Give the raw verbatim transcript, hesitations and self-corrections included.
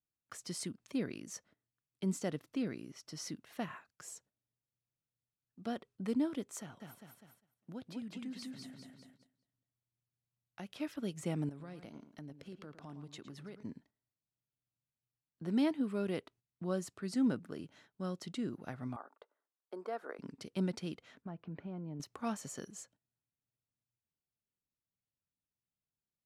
to suit theories, instead of theories to suit facts. But the note itself, what do you do, sir? I carefully examined the writing and the paper upon which it was written. The man who wrote it was presumably well-to-do, I remarked, endeavoring to imitate my companion's processes.